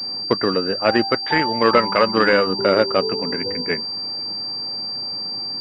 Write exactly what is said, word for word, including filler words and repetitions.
பட்டுள்ளது. அதை பற்றி உங்களுடன் கலந்துரையாடுவதற்காக காத்துக் கொண்டிருக்கின்றேன்.